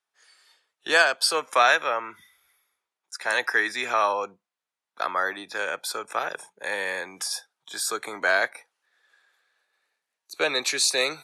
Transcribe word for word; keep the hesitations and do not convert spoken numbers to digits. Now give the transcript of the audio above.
Yeah, episode five, um, it's kind of crazy how I'm already to episode five, and just looking back, it's been interesting.